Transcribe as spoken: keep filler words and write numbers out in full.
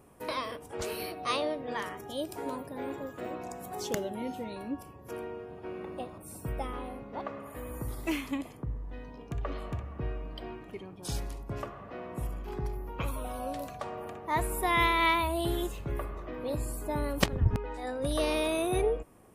I would like not gonna forget. Show them your drink. It's Starbucks. Get on dry. And outside with some alien.